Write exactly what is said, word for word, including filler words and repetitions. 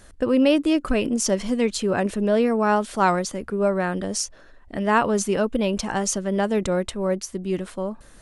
But we made the acquaintance of hitherto unfamiliar wild flowers that grew around us, and that was the opening to us of another door towards the beautiful.